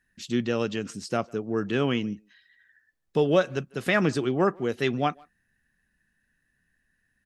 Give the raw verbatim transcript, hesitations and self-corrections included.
due diligence and stuff that we're doing. But what the, the families that we work with, they want